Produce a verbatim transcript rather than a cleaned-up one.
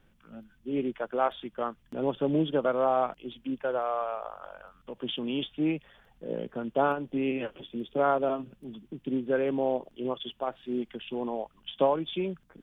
lirica, classica. La nostra musica verrà esibita da professionisti, eh, cantanti, artisti di strada. Utilizzeremo i nostri spazi che sono storici,